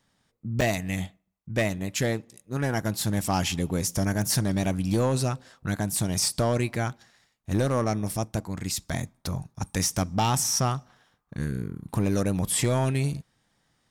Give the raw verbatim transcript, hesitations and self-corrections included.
Bene, bene, cioè non è una canzone facile questa, è una canzone meravigliosa, una canzone storica e loro l'hanno fatta con rispetto, a testa bassa, eh, con le loro emozioni.